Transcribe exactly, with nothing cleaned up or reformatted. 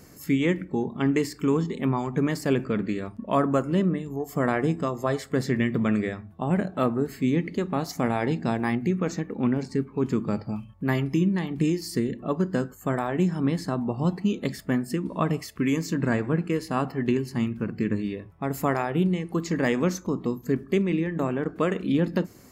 Fiat को undisclosed amount में cell कर दिया और बदले में वो फरारी का वाइस प्रेसिडेंट बन गया और अब फिएट के पास फरारी का नब्बे परसेंट ओनरशिप हो चुका था। नाइनटीन नाइंटीज़ से अब तक फरारी हमेशा बहुत ही एक्सपेंसिव और एक्सपीरियंस्ड ड्राइवर के साथ डील साइन करती रही है और फरारी ने कुछ ड्राइवर्स को तो पचास मिलियन डॉलर पर ईयर तक